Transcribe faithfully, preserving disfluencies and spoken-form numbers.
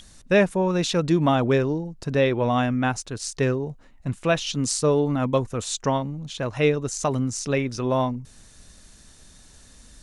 Therefore they shall do my will, today while I am master still, and flesh and soul, now both are strong, shall hail the sullen slaves along.